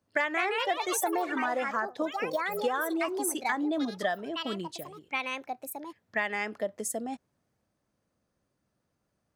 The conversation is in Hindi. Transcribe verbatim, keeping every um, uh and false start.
प्राणायाम करते समय हमारे हाथों को ज्ञान या किसी अन्य मुद्रा में होनी चाहिए। प्राणायाम करते समय प्राणायाम करते समय